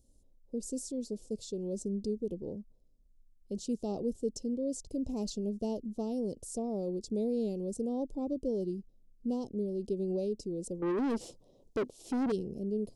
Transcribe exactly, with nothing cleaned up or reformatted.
Her sister's affliction was indubitable, and she thought with the tenderest compassion of that violent sorrow which Marianne was in all probability not merely giving way to as a relief, but feeding and encouraging.